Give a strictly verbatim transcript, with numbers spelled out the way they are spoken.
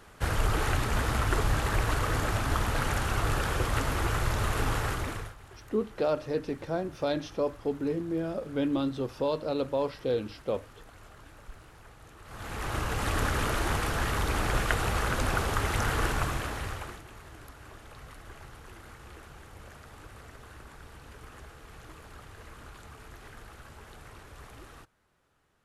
Stuttgart hätte kein Feinstaubproblem mehr, wenn man sofort alle Baustellen stoppt.